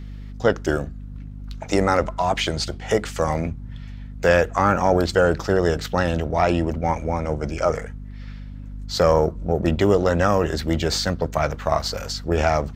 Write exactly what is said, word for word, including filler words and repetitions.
click-through, the amount of options to pick from that aren't always very clearly explained why you would want one over the other. So what we do at Linode is we just simplify the process. We have